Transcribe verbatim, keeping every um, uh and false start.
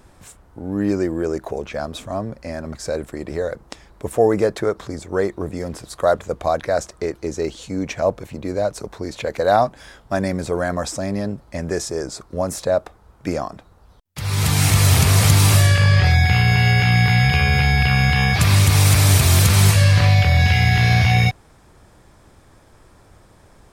really, really cool gems from, and I'm excited for you to hear it. Before we get to it, please rate, review, and subscribe to the podcast. It is a huge help if you do that, so please check it out. My name is Aram Arslanian, and this is One Step Beyond.